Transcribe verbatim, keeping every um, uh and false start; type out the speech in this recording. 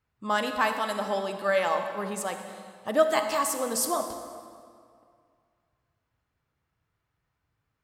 Monty Python and the Holy Grail, where he's like, I built that castle in the swamp.